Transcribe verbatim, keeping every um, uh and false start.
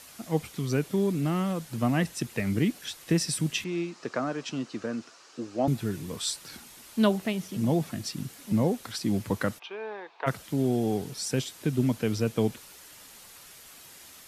общо взето на дванайсети септември ще се случи така нареченият ивент Wanderlust. Много фенси. Много фенси. Много красиво плакатче. Както сещате, думата е взета от